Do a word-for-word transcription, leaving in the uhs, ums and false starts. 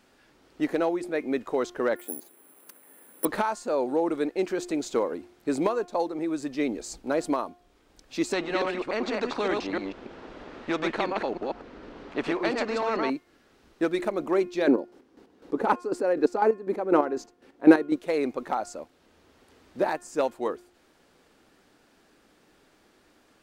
You can always make mid-course corrections. Picasso wrote of an interesting story. His mother told him he was a genius. Nice mom. She said, you know, if you enter the clergy, you'll become a pope. If you enter the army, you'll become a great general. Picasso said, I decided to become an artist, and I became Picasso. That's self-worth.